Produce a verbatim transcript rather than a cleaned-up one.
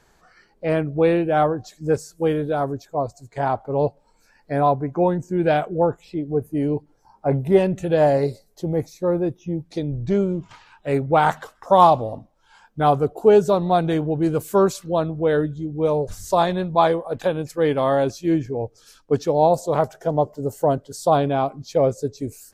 and weighted average, this weighted average cost of capital. And I'll be going through that worksheet with you again today to make sure that you can do a W A C problem. Now, the quiz on Monday will be the first one where you will sign in by attendance radar as usual, but you'll also have to come up to the front to sign out and show us that you've